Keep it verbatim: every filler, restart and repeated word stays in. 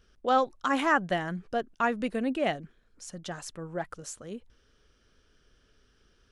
"Well, I had then, but I've begun again," said Jasper recklessly.